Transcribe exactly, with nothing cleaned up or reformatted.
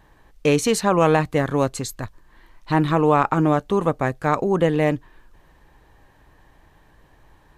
Ei siis halua lähteä Ruotsista. Hän haluaa anoa turvapaikkaa uudelleen,